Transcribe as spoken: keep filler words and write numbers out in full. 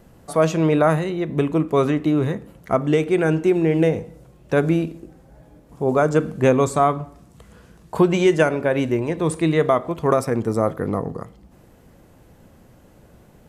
आश्वासन मिला है ये बिल्कुल पॉजिटिव है। अब लेकिन अंतिम निर्णय तभी होगा जब गहलोत साहब खुद ये जानकारी देंगे, तो उसके लिए अब आपको थोड़ा सा इंतज़ार करना होगा।